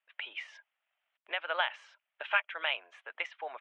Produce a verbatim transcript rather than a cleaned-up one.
of peace. Nevertheless, the fact remains that this form of